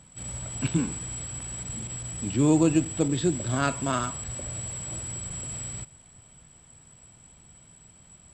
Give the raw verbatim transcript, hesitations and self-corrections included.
योगयुक्त विशुद्धात्मा